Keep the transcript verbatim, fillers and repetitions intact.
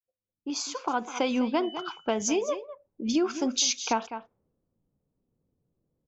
Yessufeɣ-d tayuga n tqeffazin d yiwet n tcekkart.